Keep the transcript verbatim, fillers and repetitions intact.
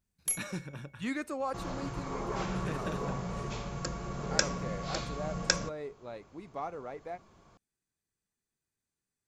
You get to watch him week in, week out. I don't care. After that display, like, we bought it right back.